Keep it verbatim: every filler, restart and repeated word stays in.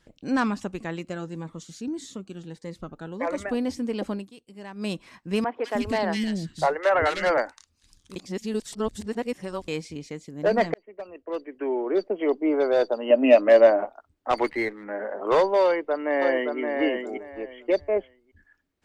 Να μας τα πει καλύτερα ο Δήμαρχος της Ήμισης, ο κύριος Λευτέρης Παπακαλούδικας, που είναι στην τηλεφωνική γραμμή. Δήμαρχε, καλημέρα. Καλημέρα, καλημέρα. Δεν θα ήρθε εδώ και εσείς, έτσι δεν είναι? Ένας ήταν η πρώτη του ρίστας, οι οποίοι βέβαια ήταν για μία μέρα από την Ρόδο, ήταν οι σκέπτες.